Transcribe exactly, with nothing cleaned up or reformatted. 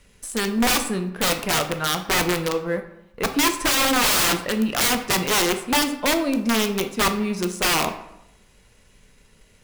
Listen, listen, cried Kalganov, bubbling over. If he's telling lies, and he often is, he is only doing it to amuse us all.